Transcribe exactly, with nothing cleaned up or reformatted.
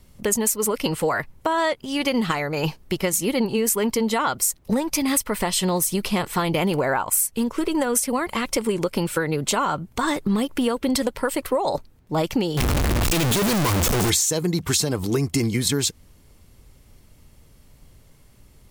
business was looking for. But you didn't hire me because you didn't use LinkedIn Jobs. LinkedIn has professionals you can't find anywhere else, including those who aren't actively looking for a new job, but might be open to the perfect role, like me. In a given month, over seventy percent of LinkedIn users